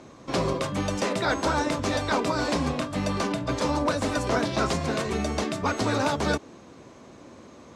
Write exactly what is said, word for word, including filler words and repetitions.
Take our time, take our wine. Don't waste this precious time. What will happen?